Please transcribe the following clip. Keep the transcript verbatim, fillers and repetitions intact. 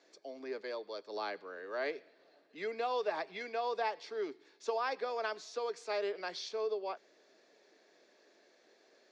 It's only available at the library, right? You know that. You know that truth. So I go and I'm so excited and I show the what.